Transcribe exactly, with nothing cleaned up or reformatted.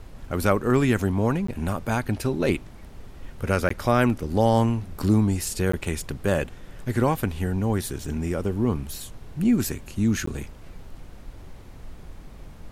I was out early every morning and not back until late. But as I climbed the long, gloomy staircase to bed, I could often hear noises in the other rooms. Music, usually.